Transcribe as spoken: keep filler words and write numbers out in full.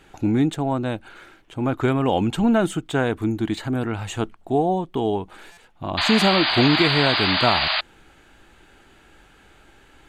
국민청원에 정말 그야말로 엄청난 숫자의 분들이 참여를 하셨고 또 어, 신상을 공개해야 된다.